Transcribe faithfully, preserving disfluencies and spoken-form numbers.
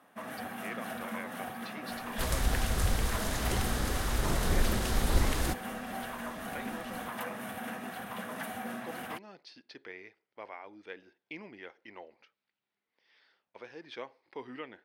Tid tilbage var vareudvalget endnu mere enormt. Og hvad havde de så på hylderne